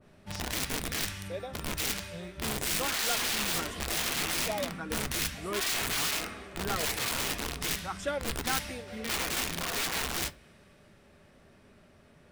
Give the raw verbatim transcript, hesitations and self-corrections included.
בסדר? לא הצלחתי משהו. לא הצלחתי. ועכשיו נתקעתי.